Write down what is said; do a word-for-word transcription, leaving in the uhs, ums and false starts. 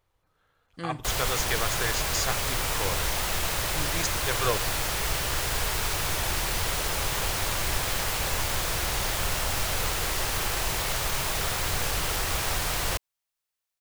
mm. από τους κατασκευαστές σε αυτή τη χώρα, ή στην Ευρώπη.